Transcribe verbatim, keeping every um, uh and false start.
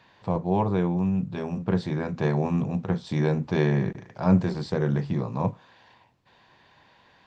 favor de un, de un presidente, un, un presidente antes de ser elegido, ¿no?